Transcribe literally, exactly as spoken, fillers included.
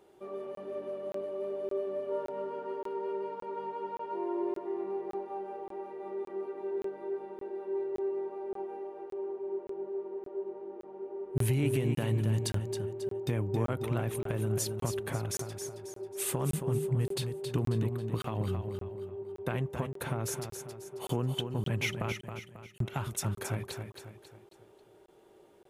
Wege in deine Mitte, der Work-Life-Balance-Podcast von und mit Dominik Braun. Dein Podcast rund um Entspannung und Achtsamkeit.